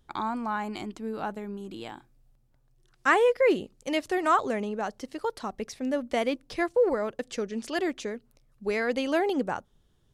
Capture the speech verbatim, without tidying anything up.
online and through other media. I agree, and if they're not learning about difficult topics from the vetted, careful world of children's literature, where are they learning about?